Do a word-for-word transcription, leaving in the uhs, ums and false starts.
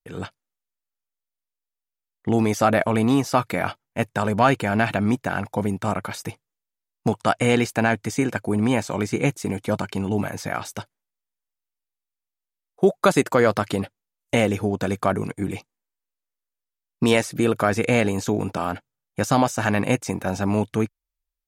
Lumisade oli niin sakea, että oli vaikea nähdä mitään kovin tarkasti. Mutta Eelistä näytti siltä, kuin mies olisi etsinyt jotakin lumen seasta. Hukkasitko jotakin? Eeli huuteli kadun yli. Mies vilkaisi Eelin suuntaan, ja samassa hänen etsintänsä muuttui